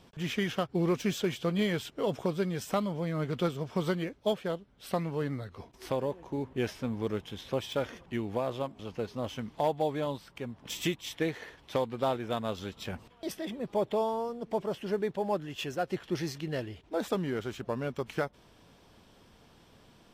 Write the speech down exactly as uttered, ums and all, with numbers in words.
Dzisiejsza uroczystość to nie jest obchodzenie stanu wojennego, to jest obchodzenie ofiar stanu wojennego. Co roku jestem w uroczystościach i uważam, że to jest naszym obowiązkiem czcić tych, co oddali za nas życie. Jesteśmy po to, no, po prostu, żeby pomodlić się za tych, którzy zginęli. No jest to miłe, że się pamięta kwiat.